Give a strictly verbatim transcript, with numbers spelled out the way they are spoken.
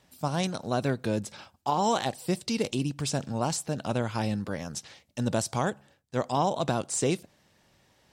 fine leather goods, all at fifty to eighty percent less than other high-end brands. And the best part? They're all about safe,